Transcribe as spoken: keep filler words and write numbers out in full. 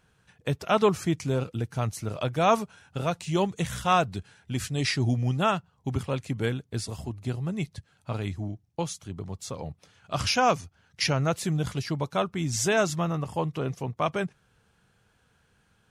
את אדולף היטלר לקנצלר. אגב, רק יום אחד לפני שהוא מונה, הוא בכלל קיבל אזרחות גרמנית. הרי הוא אוסטרי במוצאו. עכשיו, כשהנאצים נחלשו בקלפי, זה הזמן הנכון, טוען פון פאפן,